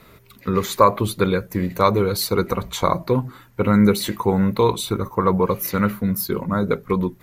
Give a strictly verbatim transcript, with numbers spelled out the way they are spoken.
Lo status delle attività deve essere tracciato per rendersi conto se la collaborazione funziona ed è produttiva.